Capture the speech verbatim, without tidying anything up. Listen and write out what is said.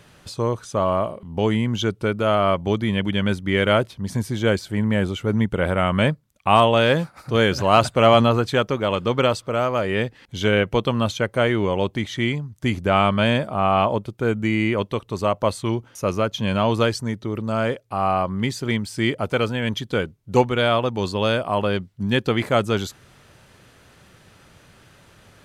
sa bojím, že teda body nebudeme zbierať. Myslím si, že aj s Fínmi, aj so Švédmi prehráme. Ale, to je zlá správa na začiatok, ale dobrá správa je, že potom nás čakajú Lotyši, tých dáme a odtedy, od tohto zápasu sa začne naozajstný turnaj a myslím si, a teraz neviem, či to je dobré alebo zlé, ale mne to vychádza, že